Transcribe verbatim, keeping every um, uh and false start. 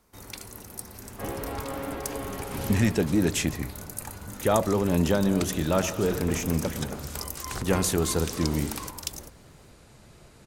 मेरी तकदीर अच्छी थी कि आप लोगों ने अनजाने में उसकी लाश को एयर कंडीशनिंग तक मिला, जहाँ से वो सरकती हुई